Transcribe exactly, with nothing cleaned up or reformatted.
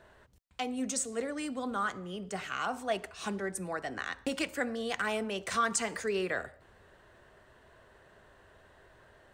And you just literally will not need to have like hundreds more than that. Take it from me, I am a content creator.